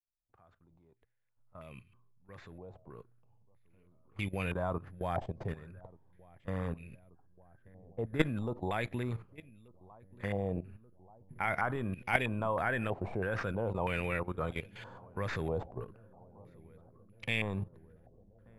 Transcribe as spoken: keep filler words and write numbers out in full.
possibly get um, Russell Westbrook. He wanted out of Washington, and, and it didn't look likely. And I, I didn't, I didn't know, I didn't know for sure. That's a, there's no way anywhere we're gonna get Russell Westbrook. And